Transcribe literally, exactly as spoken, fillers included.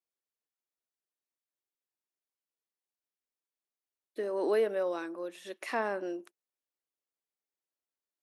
对，我我也没有玩过，只是看